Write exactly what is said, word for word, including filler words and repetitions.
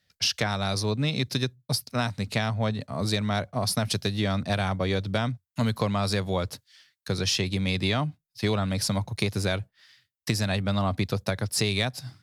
skálázódni. Itt ugye azt látni kell, hogy azért már a Snapchat egy olyan erába jött be, amikor már azért volt közösségi média. Ha jól emlékszem, akkor kétezer-tizenegyben alapították a céget,